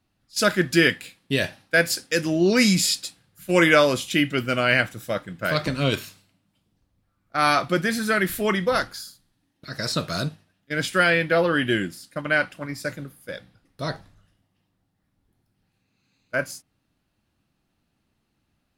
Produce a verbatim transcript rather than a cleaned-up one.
suck a dick. Yeah. That's at least forty dollars cheaper than I have to fucking pay. Fucking oath. Uh, but this is only forty bucks. Okay, that's not bad. In Australian dollary dudes. Coming out twenty-second of February. Fuck. That's...